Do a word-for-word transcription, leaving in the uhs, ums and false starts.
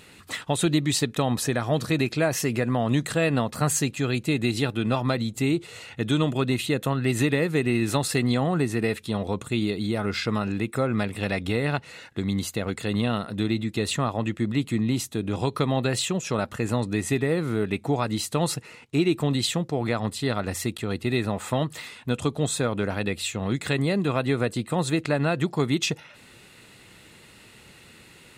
En ce début septembre, c'est la rentrée des classes également en Ukraine, entre insécurité et désir de normalité. De nombreux défis attendent les élèves et les enseignants, les élèves qui ont repris hier le chemin de l'école malgré la guerre. Le ministère ukrainien de l'Éducation a rendu public une liste de recommandations sur la présence des élèves, les cours à distance et les conditions pour garantir la sécurité des enfants. Notre consoeur de la rédaction ukrainienne de Radio Vatican, Svetlana Dukovic,